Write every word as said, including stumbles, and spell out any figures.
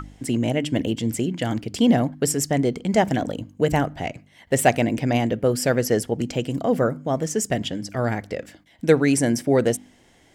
Management Agency, John Catino, was suspended indefinitely without pay. The second in command of both services will be taking over while the suspensions are active. The reasons for this